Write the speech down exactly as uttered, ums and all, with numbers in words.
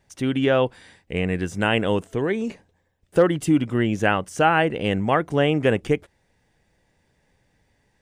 studio, and it is nine oh three, thirty-two degrees outside, and Mark Lane going to kick